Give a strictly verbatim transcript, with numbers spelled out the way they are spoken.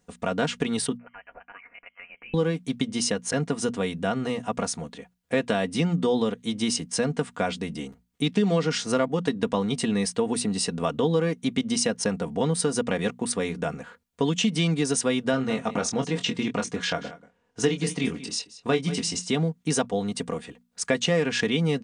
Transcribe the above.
в продаж принесут доллары и пятьдесят центов за твои данные о просмотре. Это один доллар и десять центов каждый день. И ты можешь заработать дополнительные сто восемьдесят два доллара и пятьдесят центов бонуса за проверку своих данных. Получи деньги за свои данные о просмотре в четыре простых шага. Зарегистрируйтесь, войдите в систему и заполните профиль. Скачай расширение